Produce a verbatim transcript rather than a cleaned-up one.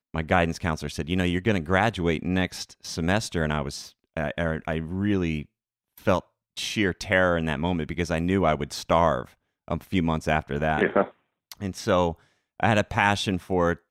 my guidance counselor said, you know, you're going to graduate next semester. And I was, I, I really felt sheer terror in that moment because I knew I would starve a few months after that. Yeah. And so I had a passion for